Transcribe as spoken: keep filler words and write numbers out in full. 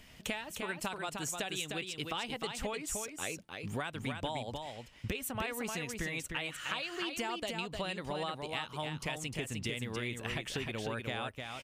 Cast, we're going to talk about the study in which, if I had the choice, I'd rather be bald. Based on my recent experience, I highly doubt that new plan to roll out the at-home testing kits in January is actually going to work out.